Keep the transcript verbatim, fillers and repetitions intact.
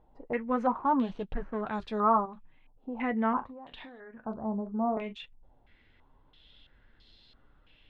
It was a harmless epistle after all. He had not yet heard of Anna's marriage.